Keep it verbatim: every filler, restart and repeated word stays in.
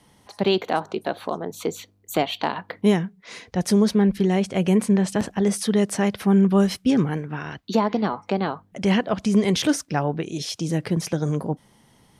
prägt auch die Performances sehr stark. Ja, dazu muss man vielleicht ergänzen, dass das alles zu der Zeit von Wolf Biermann war. Ja, genau, genau. Der hat auch diesen Entschluss, glaube ich, dieser Künstlerinnengruppe